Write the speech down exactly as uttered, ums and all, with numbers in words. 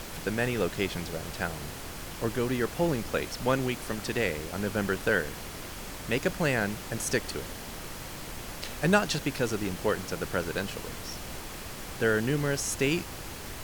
at the many locations around town. Or go to your polling place one week from today on November third. Make a plan and stick to it. And not just because of the importance of the presidential race. There are numerous state,